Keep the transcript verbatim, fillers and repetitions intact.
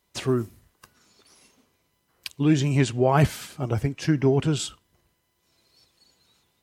through losing his wife and I think two daughters,